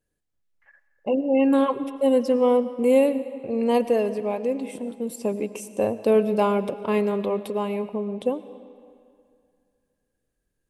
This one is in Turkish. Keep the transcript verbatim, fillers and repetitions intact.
Ee, ne yapmışlar acaba diye, nerede acaba diye düşündünüz tabii ikisi de. Dördü de ardı- aynı anda ortadan yok olunca.